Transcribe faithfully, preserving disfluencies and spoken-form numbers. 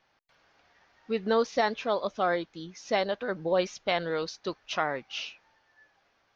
With no central authority, Senator Boyce Penrose took charge.